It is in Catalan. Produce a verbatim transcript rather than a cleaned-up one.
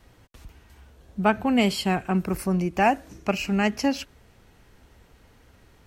Va conèixer en profunditat personatges